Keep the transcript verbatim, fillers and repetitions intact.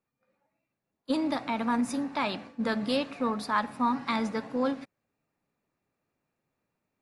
In the advancing type, the gate roads are formed as the coal fields.